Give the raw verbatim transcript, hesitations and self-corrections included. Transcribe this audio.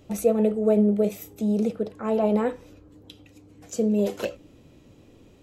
Obviously I'm going to go in with the liquid eyeliner to make it